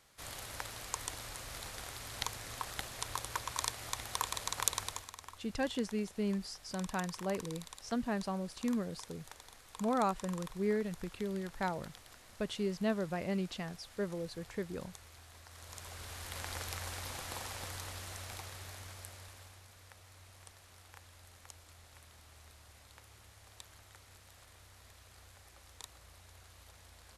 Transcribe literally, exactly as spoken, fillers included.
She touches these themes sometimes lightly, sometimes almost humorously, more often with weird and peculiar power, but she is never by any chance frivolous or trivial.